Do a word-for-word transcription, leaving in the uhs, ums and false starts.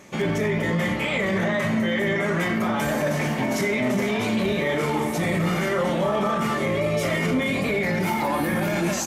You're taking me in, had better revive. Take me in, oh tender woman. Take me in on this.